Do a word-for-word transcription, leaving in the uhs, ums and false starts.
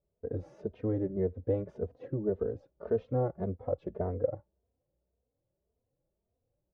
is situated near the banks of two rivers, Krishna and Panchaganga.